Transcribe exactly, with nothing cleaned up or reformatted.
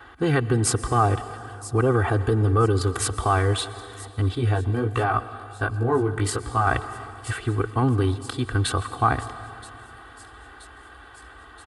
They had been supplied, whatever had been the motives of the suppliers, and he had no doubt that more would be supplied if he would only keep himself quiet.